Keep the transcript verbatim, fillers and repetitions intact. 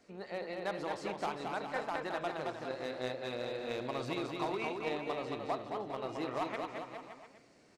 نبذة بسيطة عن المركز. عندنا مركز مناظير قوي، مناظير بطن ومناظير رحم.